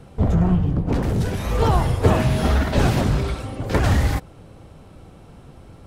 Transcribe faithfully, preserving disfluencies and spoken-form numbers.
Dragon.